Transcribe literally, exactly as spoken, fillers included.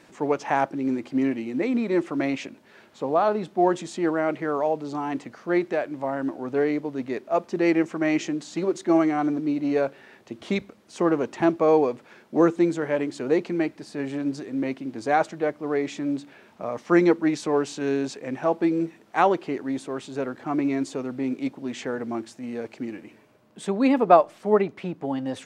for what's happening in the community, and they need information. So a lot of these boards you see around here are all designed to create that environment where they're able to get up-to-date information, see what's going on in the media, to keep sort of a tempo of where things are heading so they can make decisions in making disaster declarations, uh, freeing up resources, and helping allocate resources that are coming in so they're being equally shared amongst the uh, community. So we have about forty people in this